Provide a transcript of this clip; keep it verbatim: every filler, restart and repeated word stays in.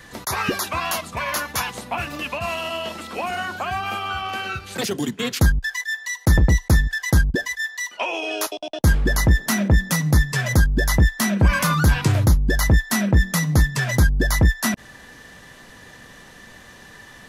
SpongeBob SquarePants, SpongeBob SquarePants. That's your booty, bitch. Oh.